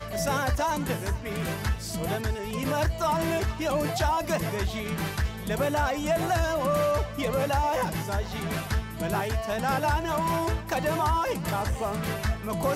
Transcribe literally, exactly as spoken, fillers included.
እሳት አንደረቢ ሶለምን ይመርጣል የውጭ አገር ገዢ ለበላይ የለው የበላይ አዛዥ በላይ ተላላ ነው ከደማ ይቃባ